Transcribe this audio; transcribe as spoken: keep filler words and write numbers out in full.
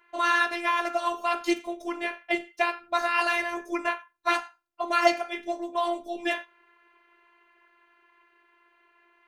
มาในงานแล้วก็เอาความคิดของคุณเนี่ยไอ้จัดมหาอะไรนะของคุณนะฮะเอามาให้กับไอ้พวกลูกน้องของผมเนี่ย